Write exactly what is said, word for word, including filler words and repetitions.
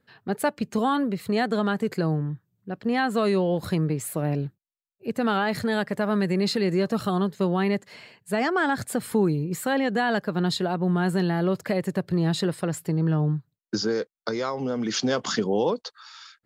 מצא פתרון בפנייה דרמטית לאום. לפנייה הזו היו אורחים בישראל. איתמר אייכנר, הכתב המדיני של ידיעות אחרונות וויינט, זה היה מהלך צפוי. ישראל ידעה על הכוונה של אבו מאזן להעלות כעת את הפנייה של הפלסטינים לאום. זה היה אומנם לפני הבחירות,